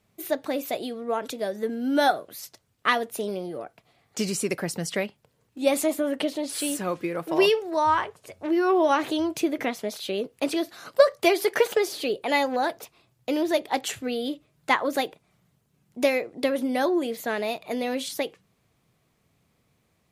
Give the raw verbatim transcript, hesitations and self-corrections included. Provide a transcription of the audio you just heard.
It's the place that you would want to go the most. I would say New York. Did you see the Christmas tree? Yes, I saw the Christmas tree. So beautiful. We walked, we were walking to the Christmas tree, and she goes, look, there's the Christmas tree. And I looked, and it was like a tree that was like, there There was no leaves on it, and there was just like